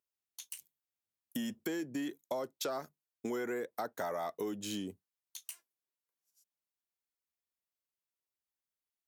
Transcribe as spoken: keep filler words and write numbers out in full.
Ite dị ọcha nwere akara ojii.